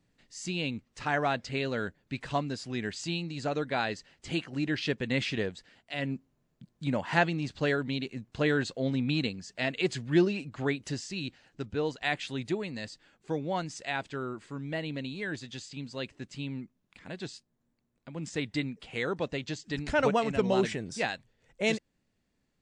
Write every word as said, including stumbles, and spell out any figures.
seeing Tyrod Taylor become this leader, seeing these other guys take leadership initiatives and, you know, having these player meet- players only meetings. And it's really great to see the Bills actually doing this for once after, for many, many years. It just seems like the team kind of just, I wouldn't say didn't care, but they just didn't kind of went with the motions. Of, yeah. And